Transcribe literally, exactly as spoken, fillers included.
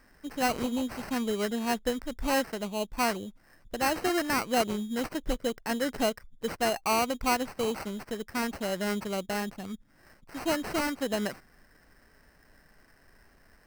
That evening's assembly were to have been prepared for the whole party, but as they were not ready, Mister Pickwick undertook, despite all the protestations to the contrary of Angelo Bantam, to send Sam for them at